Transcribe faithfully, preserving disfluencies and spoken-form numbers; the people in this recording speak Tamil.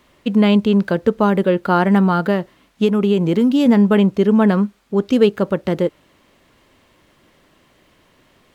கோவிட் பத்தொன்பது கட்டுப்பாடுகள் காரணமாக என்னுடைய நெருங்கிய நண்பனின் திருமணம் ஒத்திவைக்கப்பட்டது.